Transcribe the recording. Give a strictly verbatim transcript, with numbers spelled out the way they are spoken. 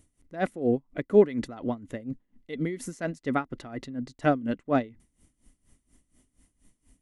Therefore, according to that one thing, it moves the sensitive appetite in a determinate way.